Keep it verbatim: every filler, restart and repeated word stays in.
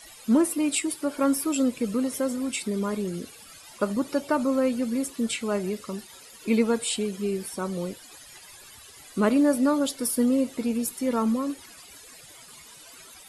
Мысли и чувства француженки были созвучны Марине, как будто та была ее близким человеком или вообще ею самой. Марина знала, что сумеет перевести роман